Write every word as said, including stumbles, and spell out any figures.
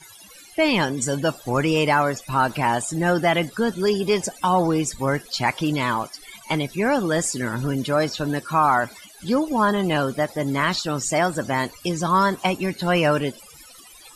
Fans of the forty-eight hours podcast know that a good lead is always worth checking out. And if you're a listener who enjoys from the car, you'll want to know that the national sales event is on at your Toyota.